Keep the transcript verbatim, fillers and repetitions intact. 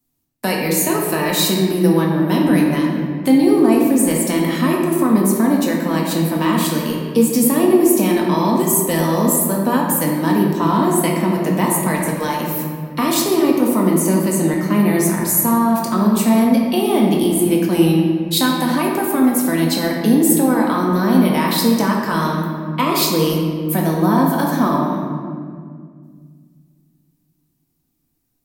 But your sofa shouldn't be the one remembering them. The new life-resistant, high-performance furniture collection from Ashley is designed to withstand all the spills, slip-ups, and muddy paws that come with the best parts of life. Ashley high-performance sofas and recliners are soft, on-trend, and easy to clean. Shop the high-performance furniture in-store or online at ashley dot com. Ashley, for the love of home.